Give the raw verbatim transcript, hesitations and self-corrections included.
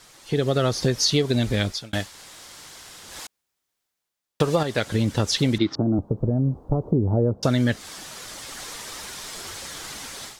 Խիրաբադարացրեց և կներկայացնե։ Օրվա հայտակրի ընթացքի միլիցիան ասպրեմ, Թաթի Հայաստանի մեր